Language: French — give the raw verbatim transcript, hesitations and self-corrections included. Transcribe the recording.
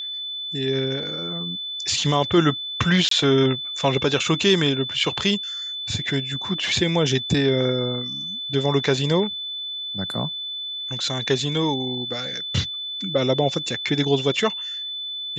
Et euh, ce qui m'a un peu le plus, euh, enfin, je vais pas dire choqué, mais le plus surpris, c'est que du coup, tu sais, moi, j'étais euh, devant le casino. D'accord. Donc, c'est un casino où, bah, pff, bah, là-bas, en fait, il y a que des grosses voitures.